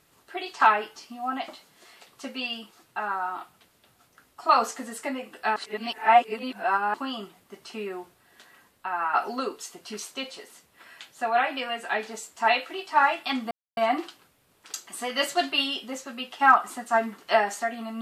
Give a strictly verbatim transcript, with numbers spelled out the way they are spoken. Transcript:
pretty tight. You want it to be uh, close because it's going to uh, make uh, between the two uh, loops, the two stitches. So what I do is I just tie it pretty tight, and then so this would be this would be count since I'm uh, starting a new